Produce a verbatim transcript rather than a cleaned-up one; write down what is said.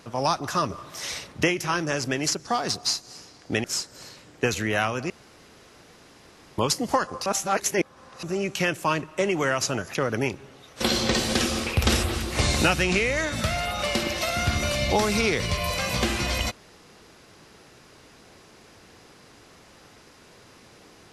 have a lot in common. Daytime has many surprises. Many, there's reality. Most important, that's not something you can't find anywhere else on Earth. Show what I mean. Nothing here or here.